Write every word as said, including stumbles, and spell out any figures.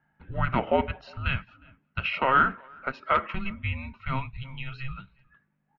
Where the Hobbits Live, the show has actually been filmed in New Zealand.